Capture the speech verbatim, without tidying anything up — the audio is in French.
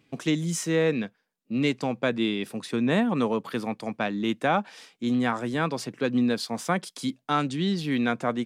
Donc les lycéennes n'étant pas des fonctionnaires, ne représentant pas l'État, il n'y a rien dans cette loi de mille neuf cent cinq qui induise une interdiction